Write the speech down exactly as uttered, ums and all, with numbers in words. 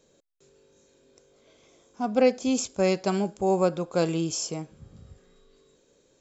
обратись по этому поводу к алисе